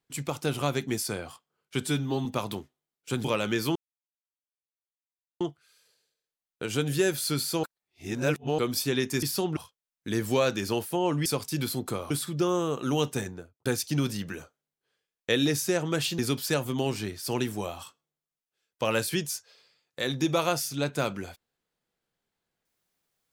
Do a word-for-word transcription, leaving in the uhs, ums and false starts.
Tu partageras avec mes sœurs. Je te demande pardon. Geneviève à la maison. Geneviève se sent énormément comme si elle était semble. Les voix des enfants lui sorties de son corps, soudain lointaines, presque inaudibles. Elle laissèrent machiner, les observe manger sans les voir. Par la suite, elle débarrasse la table.